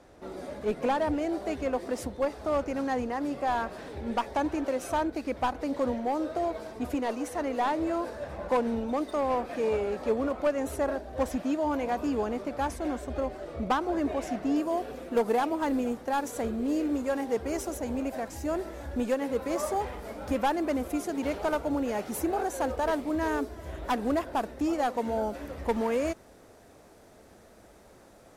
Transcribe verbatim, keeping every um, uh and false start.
Eh, claramente que los presupuestos tienen una dinámica bastante interesante, que parten con un monto y finalizan el año con montos que, que uno pueden ser positivos o negativos. En este caso nosotros vamos en positivo, logramos administrar seis mil millones de pesos, seis mil y fracción millones de pesos que van en beneficio directo a la comunidad. Quisimos resaltar alguna, algunas partidas como, como es